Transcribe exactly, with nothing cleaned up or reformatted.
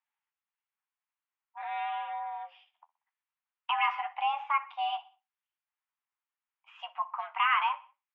Mm, è una sorpresa che si può comprare?